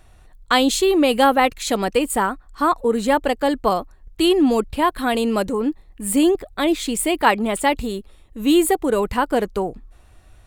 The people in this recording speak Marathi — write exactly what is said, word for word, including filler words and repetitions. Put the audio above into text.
ऐंशी मेगावॅट क्षमतेचा हा ऊर्जा प्रकल्प तीन मोठ्या खाणींमधून झिंक आणि शिसे काढण्यासाठी वीज पुरवठा करतो.